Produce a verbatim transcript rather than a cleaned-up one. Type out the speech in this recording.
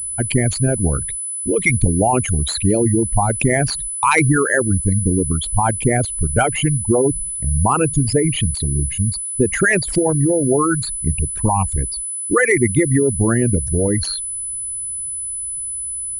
Podcast Network. Looking to launch or scale your podcast? I Hear Everything delivers podcast production, growth, and monetization solutions that transform your words into profit. Ready to give your brand a voice?